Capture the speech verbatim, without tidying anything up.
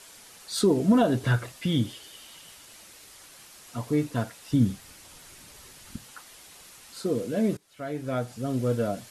So muna da tag P, akwai tag T. So let me try that. Zan gwada